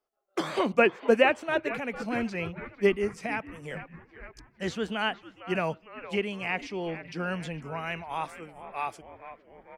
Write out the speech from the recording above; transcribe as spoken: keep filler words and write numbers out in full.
but but that's not the kind of cleansing that is happening here. This was not, you know, getting actual germs and grime off of off of